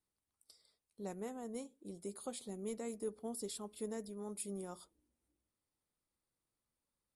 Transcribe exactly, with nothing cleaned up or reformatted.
La même année, il décroche la médaille de bronze des championnats du monde juniors.